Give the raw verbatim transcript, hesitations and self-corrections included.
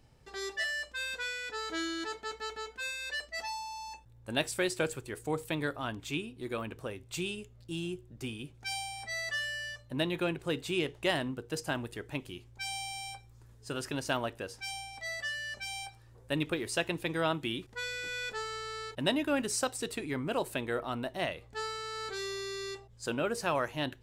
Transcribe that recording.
The next phrase starts with your fourth finger on G. You're going to play G, E, D. And then you're going to play G again, but this time with your pinky. So that's going to sound like this. Then you put your second finger on B. And then you're going to substitute your middle finger on the A. So notice how our hand